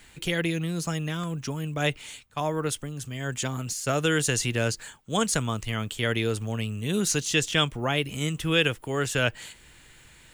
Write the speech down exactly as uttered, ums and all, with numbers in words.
K R D O Newsline now joined by Colorado Springs Mayor John Suthers, as he does once a month here on K R D O's Morning News. Let's just jump right into it. Of course, uh,